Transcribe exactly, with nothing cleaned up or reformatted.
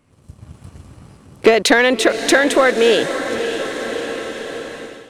Good. Turn and turn toward me.